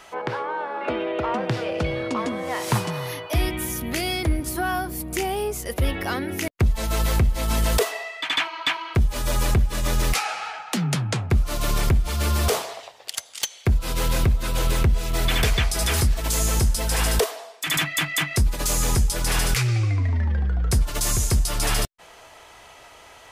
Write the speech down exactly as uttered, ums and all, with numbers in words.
It's been twelve days, I think I'm